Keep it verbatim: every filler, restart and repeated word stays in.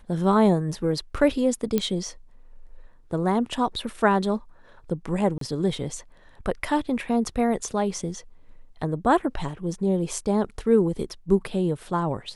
The viands were as pretty as the dishes. The lamb chops were fragile, the bread was delicious, but cut in transparent slices, and the butter pat was nearly stamped through with its bouquet of flowers.